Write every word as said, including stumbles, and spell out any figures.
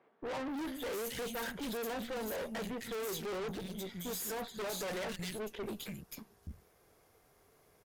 One U S A fait partie de l'Internet Advisory Board du site lanceur d'alerte Wikileaks.